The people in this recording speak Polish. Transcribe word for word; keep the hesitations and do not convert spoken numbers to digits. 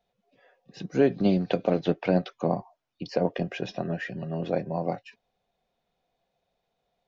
"Zbrzydnie im to bardzo prędko i całkiem przestaną się mną zajmować."